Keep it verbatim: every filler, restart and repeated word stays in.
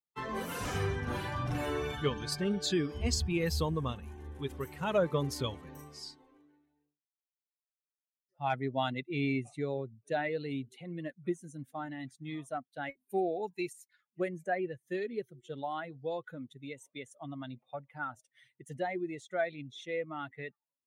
You're listening to S B S On The Money with Ricardo Gonçalves. Hi everyone, it is your daily ten-minute business and finance news update for this Wednesday, the thirtieth of July. Welcome to the S B S On The Money podcast. It's a day where the Australian share market